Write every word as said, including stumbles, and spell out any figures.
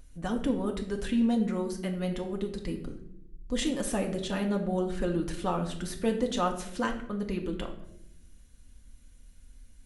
Without a word, the three men rose and went over to the table, pushing aside the china bowl filled with flowers to spread the charts flat on the tabletop.